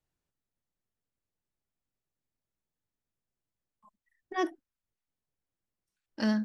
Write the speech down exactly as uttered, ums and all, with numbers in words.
那嗯。